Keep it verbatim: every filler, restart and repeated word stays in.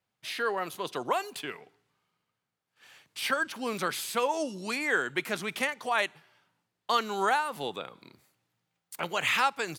sure where I'm supposed to run to. Church wounds are so weird because we can't quite unravel them. And what happens